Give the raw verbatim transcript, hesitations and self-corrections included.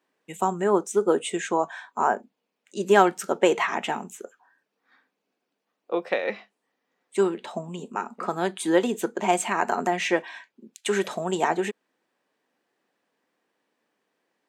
女方没有资格去说啊、呃，一定要责备他这样子。OK， 就是同理嘛，可能举的例子不太恰当，但是就是同理啊，就是